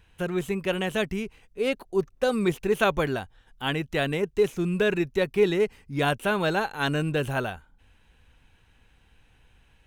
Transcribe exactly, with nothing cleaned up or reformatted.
Servicing करण्यासाठी एक उत्तम मिस्त्री सापडला आणि त्याने ते सुंदररीत्या केले याचा मला आनंद झाला.